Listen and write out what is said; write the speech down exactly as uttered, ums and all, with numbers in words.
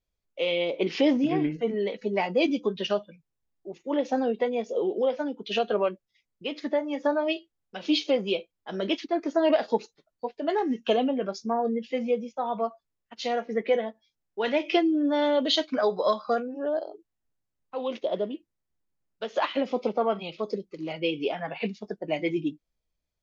آه، الفيزياء جميل. في ال- في الاعدادي كنت شاطر، وفي اولى ثانوي تانية س- اولى ثانوي كنت شاطره برضه. جيت في تانية ثانوي مفيش فيزياء، اما جيت في ثالثه ثانوي بقى خفت خفت منها، من الكلام اللي بسمعه ان الفيزياء دي صعبه، محدش هيعرف يذاكرها. ولكن آه، بشكل او باخر آه، حولت ادبي. بس احلى فتره طبعا هي فتره الاعدادي، انا بحب فتره الاعدادي دي.